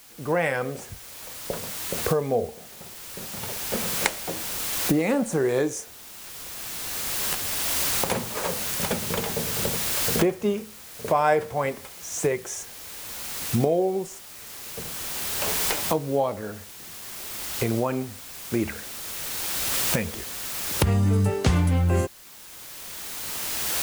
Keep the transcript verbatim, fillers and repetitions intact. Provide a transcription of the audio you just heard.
grams per mole? The answer is fifty-five point six moles of water in one liter. Thank you.